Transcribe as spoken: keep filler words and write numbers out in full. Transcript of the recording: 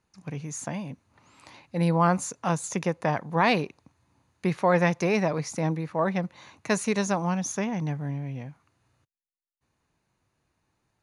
what he's saying. And he wants us to get that right before that day that we stand before him, because he doesn't want to say, I never knew you.